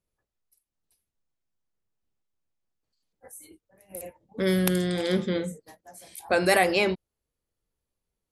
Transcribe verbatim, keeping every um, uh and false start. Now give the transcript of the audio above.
Mm, ujú. Cuando eran emo.